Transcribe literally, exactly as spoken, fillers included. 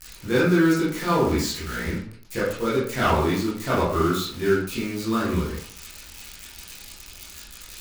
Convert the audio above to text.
Then there is the Cowley strain, kept by the Cowleys of Callipers near King's Langley.